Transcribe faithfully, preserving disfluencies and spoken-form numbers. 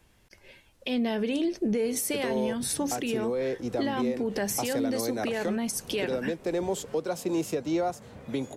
En abril de ese año sufrió la amputación de su pierna izquierda. Pero también tenemos otras iniciativas vinculadas